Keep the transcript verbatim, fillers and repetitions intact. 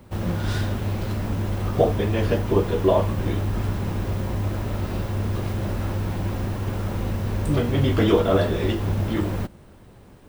ผมเป็นได้แค่ตัวเดือดร้อนคนอื่นมันไม่มีประโยชน์อะไรเลยอยู่